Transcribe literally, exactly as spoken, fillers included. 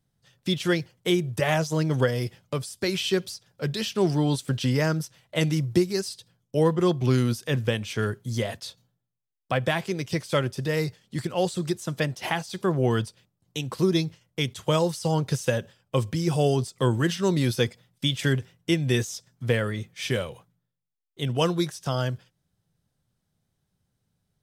featuring a dazzling array of spaceships, additional rules for G Ms, and the biggest Orbital Blues adventure yet. By backing the Kickstarter today, you can also get some fantastic rewards, including a twelve song cassette of Behold's original music featured in this very show. In one week's time,